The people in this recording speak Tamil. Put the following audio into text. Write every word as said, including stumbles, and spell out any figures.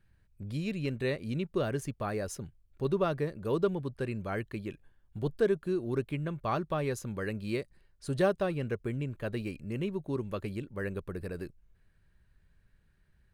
கீர் என்ற இனிப்பு அரிசி பாயாசம் பொதுவாக கௌதம புத்தரின் வாழ்க்கையில் புத்தருக்கு ஒரு கிண்ணம் பால் பாயாசம் வழங்கிய சுஜாதா என்ற பெண்ணின் கதையை நினைவுகூரும் வகையில் வழங்கப்படுகிறது.